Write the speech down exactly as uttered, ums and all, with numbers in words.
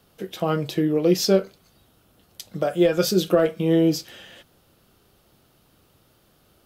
perfect time to release it. But yeah, this is great news.